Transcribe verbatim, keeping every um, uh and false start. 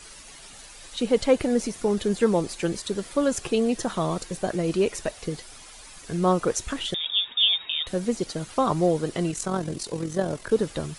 She had taken Missus Thornton's remonstrance to the full as keenly to heart as that lady expected, and Margaret's passion her visitor far more than any silence or reserve could have done.